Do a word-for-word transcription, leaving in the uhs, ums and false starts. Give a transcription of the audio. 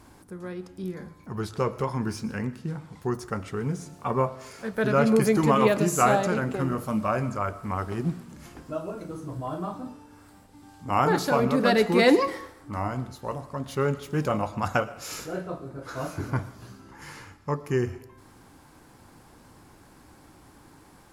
The right ear. Aber ich glaube doch ein bisschen eng hier, obwohl es ganz schön ist. Aber vielleicht gehst du mal auf die Seite, dann können wir von beiden Seiten mal reden. Na, wollt ihr das nochmal machen? Nein, ja, das war nur ganz gut. Again? Nein, das war doch ganz schön. Später nochmal. Vielleicht noch, ich habe Spaß gemacht. Okay.